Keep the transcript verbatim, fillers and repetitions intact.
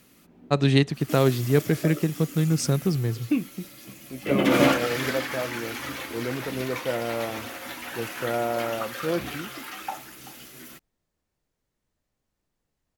Tá do jeito que tá hoje em dia, eu prefiro que ele continue no Santos mesmo. Então, é, é engraçado, né? Eu lembro também dessa... dessa...